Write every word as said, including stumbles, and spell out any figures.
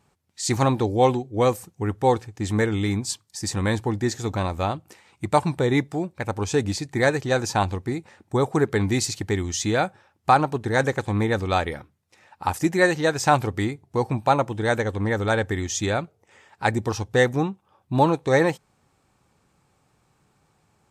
Σύμφωνα με το World Wealth Report της Merrill Lynch στις ΗΠΑ και στον Καναδά, υπάρχουν περίπου κατά προσέγγιση τριάντα χιλιάδες άνθρωποι που έχουν επενδύσεις και περιουσία πάνω από τριάντα εκατομμύρια δολάρια. Αυτοί οι τριάντα χιλιάδες άνθρωποι που έχουν πάνω από τριάντα εκατομμύρια δολάρια περιουσία αντιπροσωπεύουν μόνο το ένα